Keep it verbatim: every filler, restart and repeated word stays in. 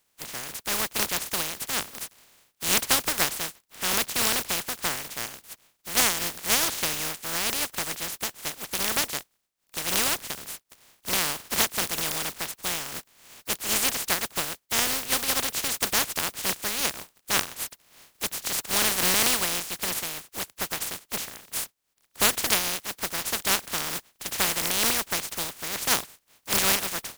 by working just the way it sounds. You tell Progressive how much you want to pay for car insurance. Then they'll show you a variety of coverages that fit within your budget, giving you options. Now, that's something you'll want to press play on. It's easy to start a quote, and you'll be able to choose the best option for you, fast. It's just one of the many ways you can save with Progressive Insurance. Quote today at progressive dot com to try the Name Your Price tool for yourself and join over